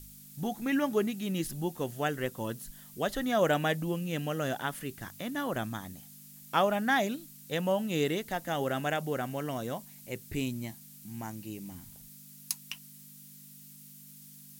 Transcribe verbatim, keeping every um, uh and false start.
Buk miluongo ni Guinness Book of World Records wacho ni aora maduong'ie moloyo Afrika en aora mane? Aora Nile ema ong'ere kaka aora marabora moloyo e piny mangima.